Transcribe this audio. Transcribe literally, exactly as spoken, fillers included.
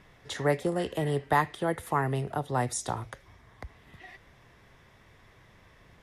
to regulate any backyard farming of livestock.